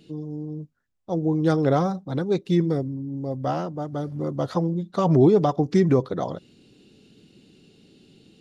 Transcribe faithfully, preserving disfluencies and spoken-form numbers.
ừ, ông quân nhân rồi đó, bà nắm cái kim mà mà bà bà bà bà, bà không có mũi mà bà còn tiêm được cái đó đấy.